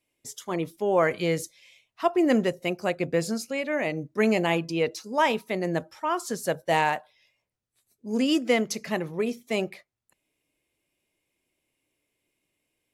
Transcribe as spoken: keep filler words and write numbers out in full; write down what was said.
twenty-four is helping them to think like a business leader and bring an idea to life. And in the process of that, lead them to kind of rethink